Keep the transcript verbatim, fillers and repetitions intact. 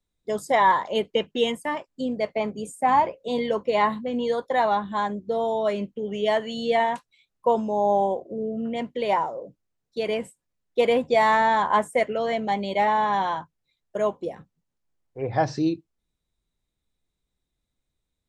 O sea, eh, te piensas independizar en lo que has venido trabajando en tu día a día como un empleado. ¿Quieres, quieres ya hacerlo de manera propia? Es así.